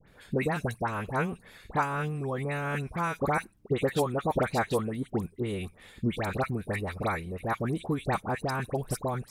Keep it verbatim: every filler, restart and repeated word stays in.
ในด้านต่างๆทั้งทางหน่วยงานภาครัฐเอกชนและก็ประชาชนในญี่ปุ่นเองมีการรับมือกันอย่างไรนะครับวันนี้คุยกับอาจารย์พงศกร